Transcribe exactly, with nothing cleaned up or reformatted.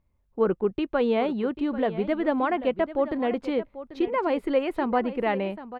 ஒரு குட்டி பையன் யூடியூப்ல விதவிதமான கெட்டப் போட்டு நடிச்சு சின்ன வயசுலயே சம்பாதிக்கிறானே.